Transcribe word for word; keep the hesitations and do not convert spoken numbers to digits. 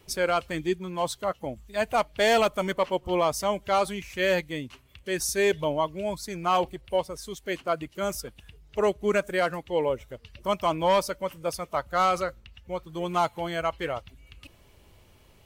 será atendido no nosso CACOM. E a gente apela também para a população, caso enxerguem, percebam algum sinal que possa suspeitar de câncer, procure a triagem oncológica, tanto a nossa, quanto da Santa Casa, quanto do UNACOM em Arapiraca.